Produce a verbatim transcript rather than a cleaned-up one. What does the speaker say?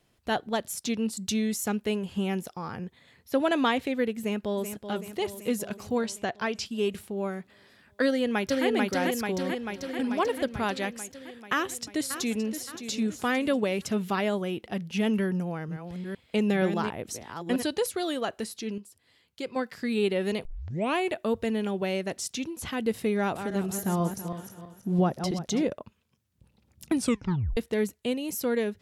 that lets students do something hands-on. So one of my favorite examples example, of example, this example, is a course example, that I T A'd for early in my time in, in grad school, and one of the projects asked the students to find a way to violate a gender norm in their lives. And so this really let the students get more creative, and it wide open in a way that students had to figure out for themselves what to do. And so if there's any sort of